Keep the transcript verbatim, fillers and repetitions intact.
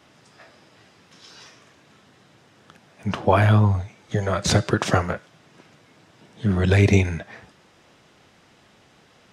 And while you're not separate from it, you're relating